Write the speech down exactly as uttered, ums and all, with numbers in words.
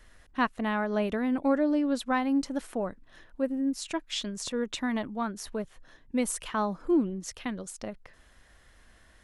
Half an hour later, an orderly was riding to the fort with instructions to return at once with Miss Calhoun's candlestick.